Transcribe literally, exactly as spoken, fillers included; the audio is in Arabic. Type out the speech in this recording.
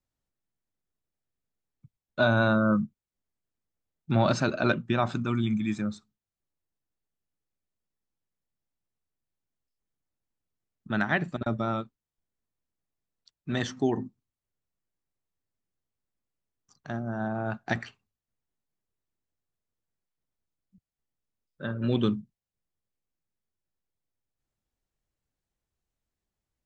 آه ما هو اسهل قلق بيلعب في الدوري الانجليزي مثلا. ما انا عارف انا ب... ماشي كوره. آه اكل. آه مدن.